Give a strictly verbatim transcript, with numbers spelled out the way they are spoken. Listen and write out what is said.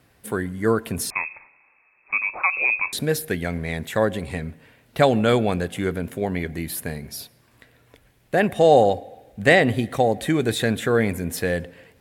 for your consent. Dismissed the young man, charging him, "Tell no one that you have informed me of these things." Then Paul, then he called two of the centurions and said,